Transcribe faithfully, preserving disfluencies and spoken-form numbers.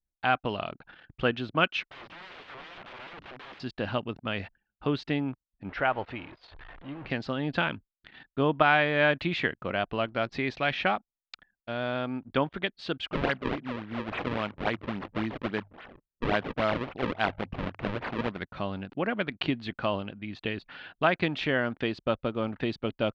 Apolog. Pledge as much. This is to help with my hosting and travel fees. You can cancel anytime. Go buy a t-shirt. Go to apolog.ca slash shop. Um, don't forget to subscribe, rate, and review the show on iTunes. Please give it five stars or Apple Podcasts, whatever they're calling it, whatever the kids are calling it these days. Like and share on Facebook by going to facebook dot